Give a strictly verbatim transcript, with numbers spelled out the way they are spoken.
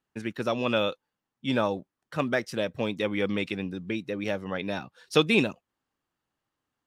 because I want to, you know, come back to that point that we are making in the debate that we having right now. So, Dino,